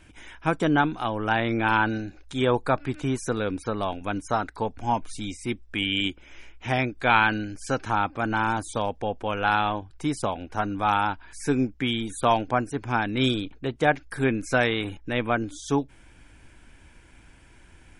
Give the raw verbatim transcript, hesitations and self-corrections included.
เฮาจะนําเอารายงานเกี่ยวกับพิธีเฉลิมฉลองวันชาติครบรอบสี่สิบปีแห่งการสถาปนาสปป.ลาวที่สองธันวาซึ่งปีสองพันสิบห้านี้ได้จัดขึ้นใส่ในวันศุกร์